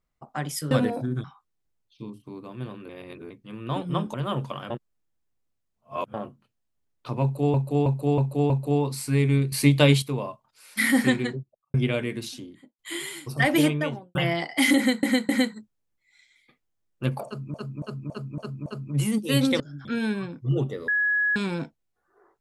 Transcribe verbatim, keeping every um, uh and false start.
ありそうでも、そうそう、ダメなんだね。でもな、うんなんかあれなのかなあ、まあ、タバコ、こう、こう、こう、こう、吸える、吸いたい人は吸える、限られるし、おだいぶ酒のイメージ減ったもんない。ね。ね、こディズニーに来ても全然、うん、思うけど。うん。